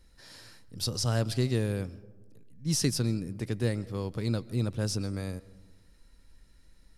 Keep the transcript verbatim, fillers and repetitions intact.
jamen, så, så har jeg måske ikke øh, lige set sådan en degradering på, på en, af, en af pladserne med